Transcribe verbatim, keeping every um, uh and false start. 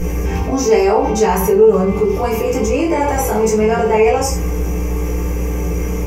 Um gel de ácido hialurônico com efeito de hidratação e de melhora da elasticidade.